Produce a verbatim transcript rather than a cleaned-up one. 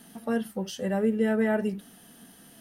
Firefox erabilia behar ditu.